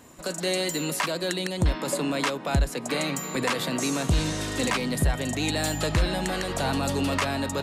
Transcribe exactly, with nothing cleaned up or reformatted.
Kadede, mas gagalingan niya pa sumayaw para sa game. May dala siyang di mahin, nilagay niya sa akin dila. Ang tagal naman ng tama, gumagana ba?